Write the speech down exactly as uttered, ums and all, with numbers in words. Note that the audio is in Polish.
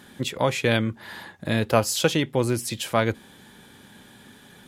osiem, ta z trzeciej pozycji, czwarta